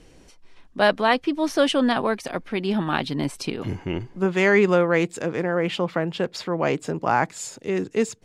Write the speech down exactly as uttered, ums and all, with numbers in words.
But Black people's social networks are pretty homogenous, too. Mm-hmm. The very low rates of interracial friendships for whites and Blacks is, is